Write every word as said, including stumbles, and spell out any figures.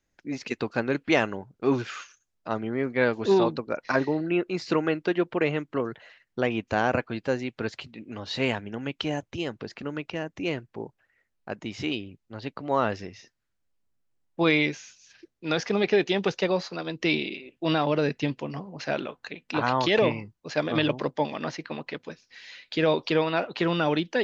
Es que tocando el piano, uf, a mí me hubiera gustado Uh, tocar algún i- instrumento, yo por ejemplo, la guitarra, cositas así, pero es que yo- no sé, a mí no me queda tiempo, es que no me queda tiempo. A ti sí, no sé cómo haces. pues no es que no me quede tiempo, es que hago solamente una hora de tiempo, ¿no? O sea, lo que, lo que Ah, ok. quiero, o sea, me, me lo Ajá. propongo, ¿no? Así como que pues quiero, quiero una, quiero una horita